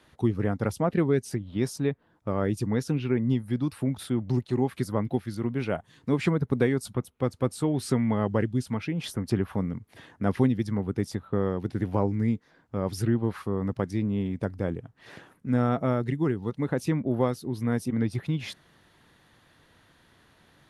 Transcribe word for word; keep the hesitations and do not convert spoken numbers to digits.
Такой вариант рассматривается, если а, эти мессенджеры не введут функцию блокировки звонков из-за рубежа. Ну, в общем, это поддается под, под, под соусом а, борьбы с мошенничеством телефонным на фоне, видимо, вот, этих, а, вот этой волны а, взрывов, а, нападений и так далее. А, а, Григорий, вот мы хотим у вас узнать именно технически,